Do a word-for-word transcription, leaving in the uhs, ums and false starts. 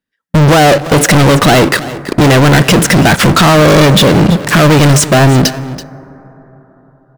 what it's going to look like, you know, when our kids come back from college, and how are we going to spend